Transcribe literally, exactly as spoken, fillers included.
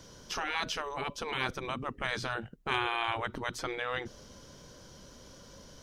try to optimize the node replacer uh, with, with some newing.